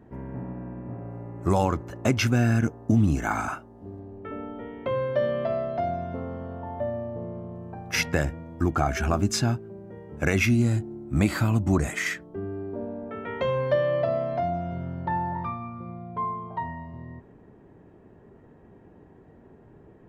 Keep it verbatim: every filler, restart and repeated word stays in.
Lord Edgware umírá. Čte Lukáš Hlavica, režie Michal Bureš.